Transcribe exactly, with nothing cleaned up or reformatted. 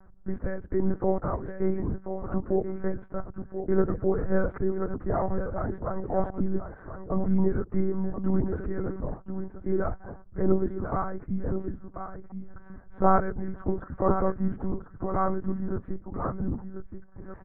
Vi tager et spændende foredrag i Skagen, og du får en Falster, eller du får et Haderslev, eller du bliver afholdt arrangement i Roskilde, om lige netop det emne, du interesserer dig for. Eller, hvad nu hvis du bare ikke lige, hvad nu hvis du bare ikke lige. Snart er den elektroniske folkeoplysning, hvor langt du lytter til programmet nu.